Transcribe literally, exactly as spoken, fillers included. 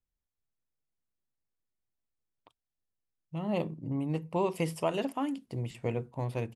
Yani millet bu festivallere falan gitti mi hiç böyle konser